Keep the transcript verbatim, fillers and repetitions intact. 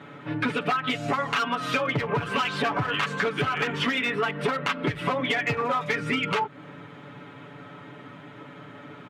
Cause if I get burnt, I'ma show you what it's like to hurt. Cause I've been treated like dirt before you, and love is evil.